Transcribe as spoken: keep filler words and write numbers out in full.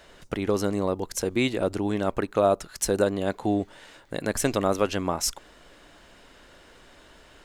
prirodzený, lebo chce byť, a druhý napríklad chce dať nejakú, nechcem to nazvať, že masku.